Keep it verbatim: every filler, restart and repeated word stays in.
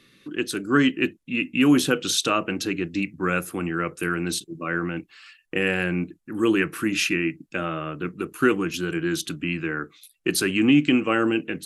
It's a great, it, you, you always have to stop and take a deep breath when you're up there in this environment and really appreciate uh, the, the privilege that it is to be there. It's a unique environment. It's